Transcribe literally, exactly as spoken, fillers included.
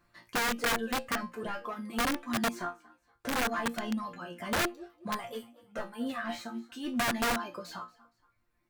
केही जरुरी काम पूरा गर्नै पर्नेछ, तर वाइफाई नभएकाले मलाई एकदमै आशंकित बनाइरहेको छ।